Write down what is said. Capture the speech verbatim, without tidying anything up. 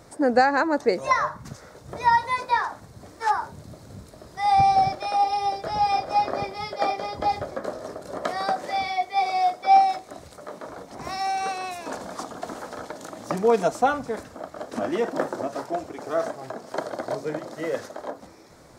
Да, Матвей? Да. Да, да, да. Да. Зимой на санках, а летом на таком прекрасном грузовике.